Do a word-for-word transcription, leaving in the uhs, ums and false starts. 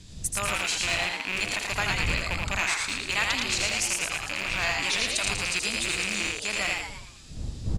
z to, żebyśmy nie traktowali tego jako porażki i raczej myśleli sobie o tym, że jeżeli w ciągu tych dziewięciu dni, kiedy